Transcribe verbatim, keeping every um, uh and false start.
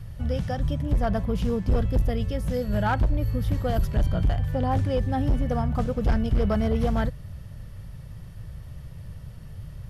देखकर कितनी ज्यादा खुशी होती है और किस तरीके से विराट अपनी खुशी को एक्सप्रेस करता है। फिलहाल के लिए इतना ही। ऐसी तमाम खबरों को जानने के लिए बने रहिए हमारे